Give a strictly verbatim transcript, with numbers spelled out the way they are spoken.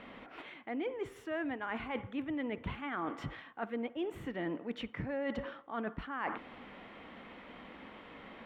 And in this sermon, I had given an account of an incident which occurred on a park